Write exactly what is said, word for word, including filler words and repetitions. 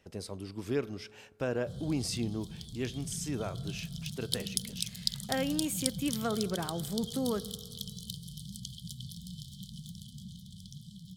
Atenção dos governos para o ensino e as necessidades estratégicas. A iniciativa liberal voltou a